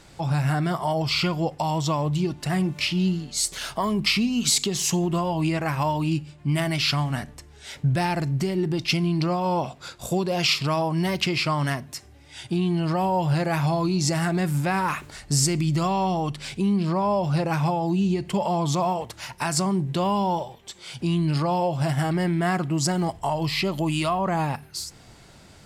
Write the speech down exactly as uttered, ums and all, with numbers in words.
آه همه عاشق و آزادی و تن کیست؟ آن کیست که سودای رهایی ننشاند؟ بر دل به چنین راه خودش را نکشاند. این راه رهایی ز همه وهم ز بیداد، این راه رهایی تو آزاد از آن داد. این راه همه مرد و زن و عاشق و یار است،